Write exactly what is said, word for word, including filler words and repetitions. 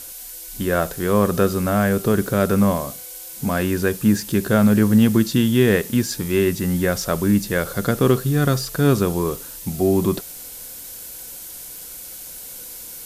Я твердо знаю только одно. Мои записки канули в небытие, и сведения о событиях, о которых я рассказываю, будут